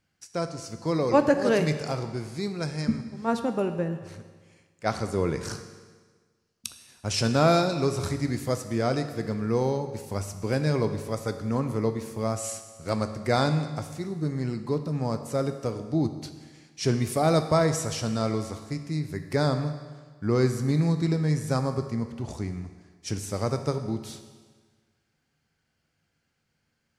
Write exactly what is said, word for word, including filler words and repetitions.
סטטוס וכל העולמות מתערבבים להם. ממש מבלבל. ככה זה הולך. השנה לא זכיתי בפרס ביאליק וגם לא בפרס ברנר, לא בפרס עגנון ולא בפרס רמת גן, אפילו במלגות המועצה לתרבות של מפעל הפיס השנה לא זכיתי, וגם לא הזמינו אותי למיזם הבתים הפתוחים של שרת התרבות